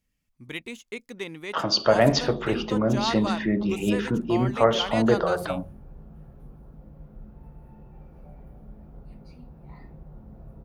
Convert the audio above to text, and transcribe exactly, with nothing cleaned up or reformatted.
British ਇੱਕ ਦਿਨ ਵਿੱਚ ਔਸਤਨ ਤਿੰਨ ਤੋਂ Transparenzverpflichtungen ਚਾਰ sind ਵਾਰ für die ਗੁੱਸੇ ਵਿੱਚ Häfen ਆਉਣ ਲਈ ebenfalls ਜਾਣਿਆ von ਜਾਂਦਾ ਸੀ। Bedeutung.